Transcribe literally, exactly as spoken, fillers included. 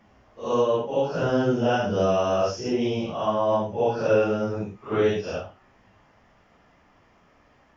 A broken ladder sitting on broken grid.